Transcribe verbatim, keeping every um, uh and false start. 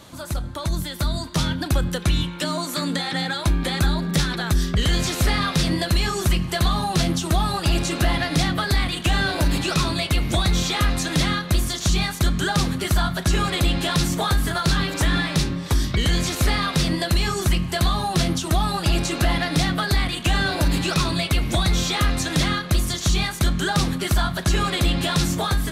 I suppose his old partner, but the beat goes on that that old that old dada. Lose yourself in the music the moment you want it. You better never let it go. You only get one shot to not miss a chance to blow. This opportunity comes once in a lifetime. Lose yourself in the music the moment you want it. You better never let it go. You only get one shot to not miss a chance to blow. This opportunity comes once.